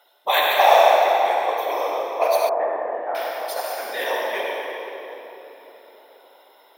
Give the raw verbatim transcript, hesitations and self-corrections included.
Mae'n cael digwydd bod hwn at fy neu helpu.